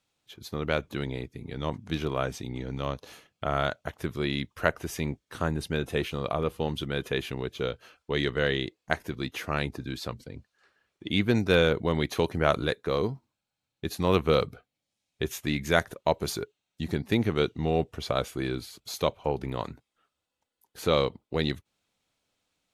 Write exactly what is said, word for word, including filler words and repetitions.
So it's not about doing anything. You're not visualizing. You're not uh, actively practicing kindness meditation or other forms of meditation, which are where you're very actively trying to do something. Even the when we're talking about let go, it's not a verb. It's the exact opposite. You can think of it more precisely as stop holding on. So when you've